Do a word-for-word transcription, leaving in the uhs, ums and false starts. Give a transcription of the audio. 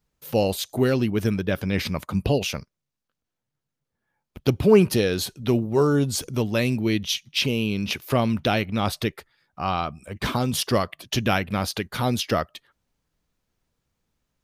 fall squarely within the definition of compulsion. But the point is, the words, the language change from diagnostic uh, construct to diagnostic construct